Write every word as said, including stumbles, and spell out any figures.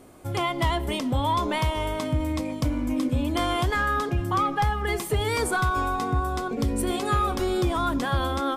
And every moment, in and out of every season, sing I'll be on now.